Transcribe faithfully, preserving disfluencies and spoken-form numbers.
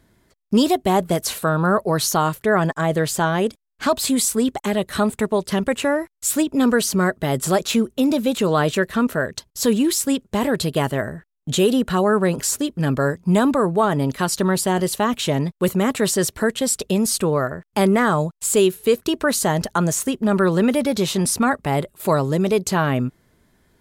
Need a bed that's firmer or softer on either side? Helps you sleep at a comfortable temperature? Sleep Number Smart Beds let you individualize your comfort, so you sleep better together. J D Power ranks Sleep Number number one in customer satisfaction with mattresses purchased in-store. And now, save fifty percent on the Sleep Number Limited Edition Smart Bed for a limited time.